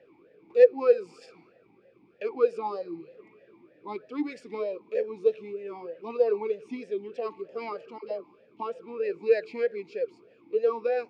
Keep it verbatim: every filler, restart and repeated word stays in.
It was, it was um like three weeks ago. It was looking, you know, let alone a winning season. You're talking playoffs, talking about possibility of league championships. You know that